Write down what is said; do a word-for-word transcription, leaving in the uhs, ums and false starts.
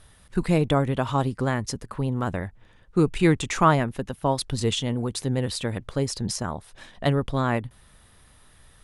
Fouquet darted a haughty glance at the Queen Mother, who appeared to triumph at the false position in which the minister had placed himself, and replied,